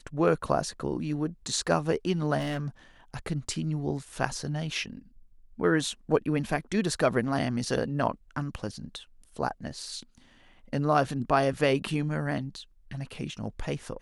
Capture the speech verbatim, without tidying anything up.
were classical, you would discover in Lamb a continual fascination, whereas what you in fact do discover in Lamb is a not unpleasant flatness, enlivened by a vague humour and an occasional pathos.